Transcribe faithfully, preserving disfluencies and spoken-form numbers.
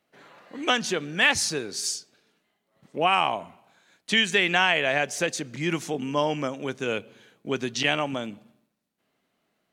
A bunch of messes. Wow. Tuesday night, I had such a beautiful moment with a with a gentleman.